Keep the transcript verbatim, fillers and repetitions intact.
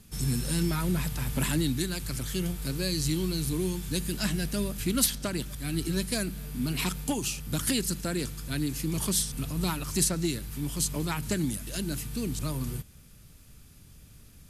إلى الآن معونا حتى فرحانين بنا كثر خيرهم، هذا يزينونا نزوروهم، لكن احنا توا في نصف الطريق، يعني إذا كان ما نحققوش بقية الطريق يعني فيما يخص الأوضاع الاقتصادية، فيما يخص أوضاع التنمية، لأن في تونس راهو